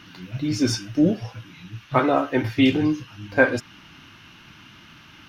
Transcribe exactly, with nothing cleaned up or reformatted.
Dieses Buch Anna empfehlen, da es